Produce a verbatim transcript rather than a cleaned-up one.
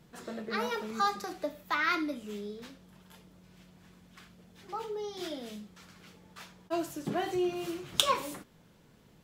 I am part of the family. Mommy. Toast is ready. Yes.